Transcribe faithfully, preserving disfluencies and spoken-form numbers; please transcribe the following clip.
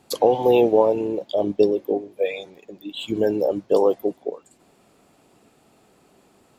There is only one umbilical vein in the human umbilical cord.